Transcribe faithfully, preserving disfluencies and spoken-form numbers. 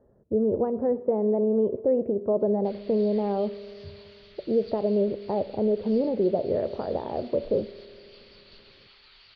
You meet one person, then you meet three people, then the next thing you know, you've got a new a, a new community that you're a part of, which is